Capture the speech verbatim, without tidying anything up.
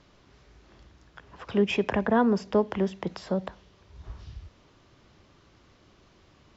включи программу сто плюс пятьсот